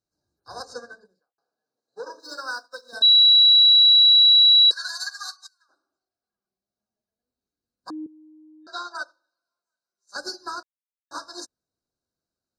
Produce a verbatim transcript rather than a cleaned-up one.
අවශ්‍ය වෙන නිසා. බොරු කියනවා ඇත්ත කියන්නේ. සදිත්